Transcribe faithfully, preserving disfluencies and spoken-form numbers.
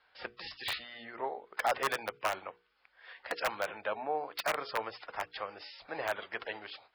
ስድስት ሺህ ዩሮ ቃጤል እንባል ነው ከጨመርን ደግሞ ጨርሰው መስጠታቸውንስ ምን ያህል እርግጠኞች ነው